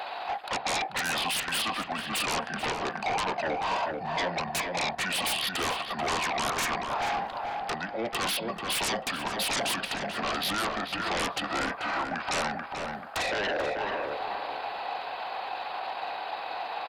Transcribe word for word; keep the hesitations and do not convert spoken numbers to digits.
Jesus specifically is talking about that incredible moment, Jesus' death and resurrection. And the Old Testament is spoke to in Psalm sixteen. In Isaiah fifty-five today, we find, we find Paul.